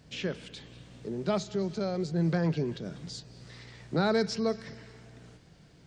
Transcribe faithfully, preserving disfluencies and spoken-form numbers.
Shift in industrial terms and in banking terms. Now let's look